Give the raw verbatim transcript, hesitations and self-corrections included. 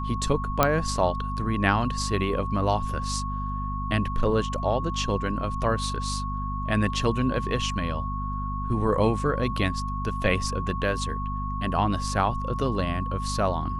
he took by assault the renowned city of Miletus, and pillaged all the children of Tharsis, and the children of Ishmael, who were over against the face of the desert, and on the south of the land of Selon.